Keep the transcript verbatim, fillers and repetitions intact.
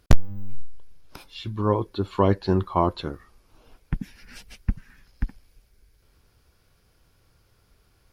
She brought the frightened Carter.